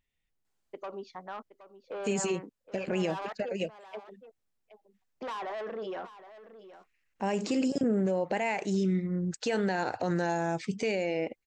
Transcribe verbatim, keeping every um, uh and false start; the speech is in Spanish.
de comillas, ¿no? Sí, sí, Eh, el río, la verdad justo el que, río. claro, del río. Ay, qué lindo. Pará, ¿y mm, qué onda? ¿Onda? ¿Fuiste?